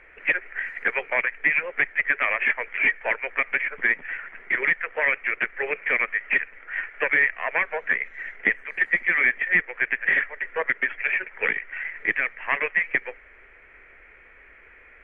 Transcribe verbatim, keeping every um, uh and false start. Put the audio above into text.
এবং অনেক নিরীহ ব্যক্তিকে তারা সন্ত্রাসী কর্মকাণ্ডের সাথে জড়িত করার জন্য প্রবঞ্চনা দিচ্ছেন। তবে আমার মতে এর দুটি দিকে রয়েছে এবং এটাকে সঠিকভাবে বিশ্লেষণ করে এটার ভালো দিক এবং